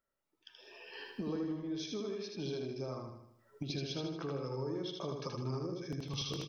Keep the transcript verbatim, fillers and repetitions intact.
La il·luminació és zenital, mitjançant claraboies alternades entre els seus